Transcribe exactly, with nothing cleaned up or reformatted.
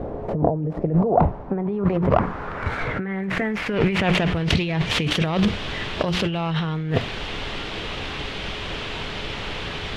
som om det skulle gå. Men det gjorde inte det. Men sen så, vi satt här på en tre sitrad och så la han